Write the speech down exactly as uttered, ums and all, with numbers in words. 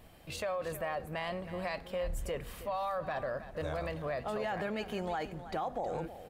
Showed is that men who had kids did far better than yeah. women who had children. Oh yeah, they're making like double.